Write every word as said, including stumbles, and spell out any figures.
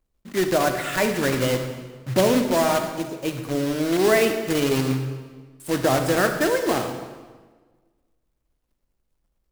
keep your dog hydrated. Bone broth is a great thing for dogs that aren't feeling well.